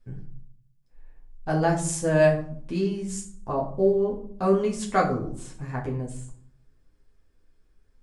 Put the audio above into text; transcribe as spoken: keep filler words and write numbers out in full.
Alas, sir, these are all only struggles for happiness.